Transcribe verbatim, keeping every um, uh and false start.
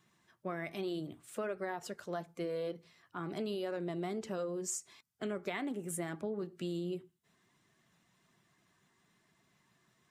where any you know, photographs are collected, um, any other mementos. An organic example would be